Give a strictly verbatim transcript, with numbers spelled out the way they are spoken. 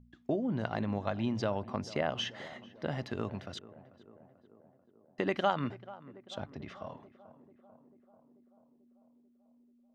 Ohne eine moralinsaure Concierge, da hätte irgendwas... »Telegramm«, sagte die Frau.